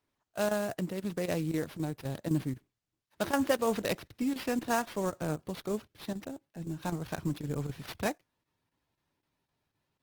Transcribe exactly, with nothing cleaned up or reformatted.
Uh, en tevens ben jij hier vanuit de N F U. We gaan het hebben over de expertisecentra voor uh, post-COVID patiënten. En dan gaan we graag met jullie over het gesprek.